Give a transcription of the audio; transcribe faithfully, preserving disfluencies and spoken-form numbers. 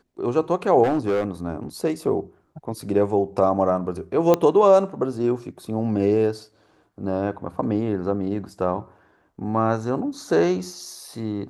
Eu já tô aqui há onze anos, né? Não sei se eu conseguiria voltar a morar no Brasil. Eu vou todo ano pro Brasil, fico assim um mês, né, com minha família, os amigos e tal. Mas eu não sei se